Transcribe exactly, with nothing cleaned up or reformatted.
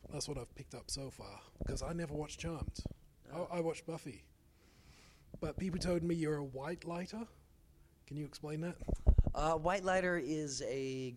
That's what I've picked up so far, because I never watched Charmed. No. I, I watched Buffy. But people told me you're a white lighter. Can you explain that? Uh, white lighter is a